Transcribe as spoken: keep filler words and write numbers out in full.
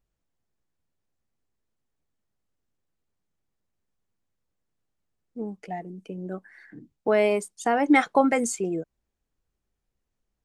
Mm, claro, entiendo. Pues, sabes, me has convencido.